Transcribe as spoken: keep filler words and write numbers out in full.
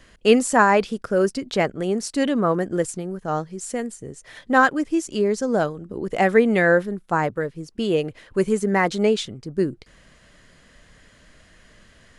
Inside, he closed it gently and stood a moment listening with all his senses, not with his ears alone, but with every nerve and fiber of his being, with his imagination to boot.